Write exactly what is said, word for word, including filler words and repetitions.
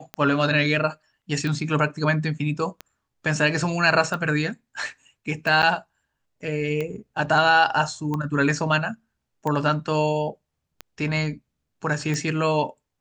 volvemos a tener guerra y así un ciclo prácticamente infinito, pensará que somos una raza perdida que está eh, atada a su naturaleza humana, por lo tanto tiene, por así decirlo,